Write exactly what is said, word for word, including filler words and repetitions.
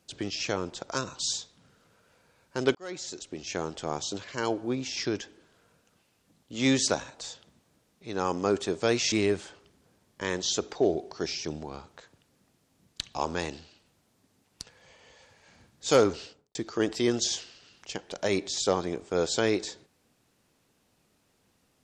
has been shown to us, and the grace that's been shown to us, and how we should use that in our motivation, give and support Christian work. Amen. So, Second Corinthians chapter eight, starting at verse eight.